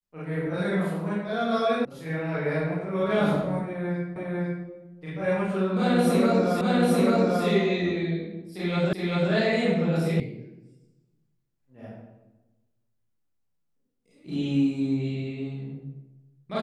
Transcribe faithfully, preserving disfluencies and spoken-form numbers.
porque parece que no son muy caras las Valiant, así que no debería mucho problema, así como que dispare mucho el- Bueno, la si los, si- rueda, bueno, la si los, rueda. si, si lo, tra- si lo trae bien, por así decirlo. Ya. Y